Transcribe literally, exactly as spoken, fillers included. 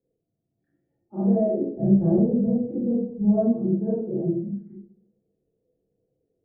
Aber er ist ein Teil festgesetzt worden und wird wie ein fix